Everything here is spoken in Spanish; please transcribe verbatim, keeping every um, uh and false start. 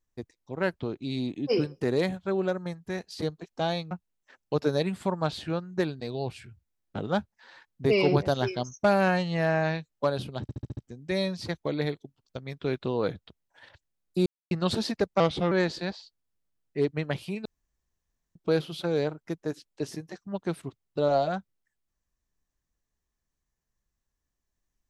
que te- correcto, y, y tu Sí, interés regularmente siempre está en obtener información del negocio, ¿verdad? De cómo sí, están las así es. campañas, cuáles son las tendencias, cuál es el comportamiento de todo esto. Y, y no sé si te pasa a veces, eh, me imagino que puede suceder que te, te sientes como que frustrada